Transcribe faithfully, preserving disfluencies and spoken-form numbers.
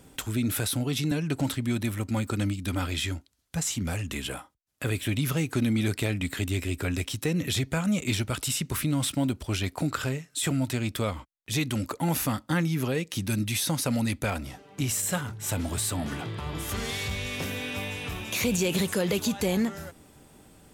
Trouver une façon originale de contribuer au développement économique de ma région. Pas si mal déjà. Avec le livret économie locale du Crédit Agricole d'Aquitaine, j'épargne et je participe au financement de projets concrets sur mon territoire. J'ai donc enfin un livret qui donne du sens à mon épargne. Et ça, ça me ressemble. Crédit Agricole d'Aquitaine,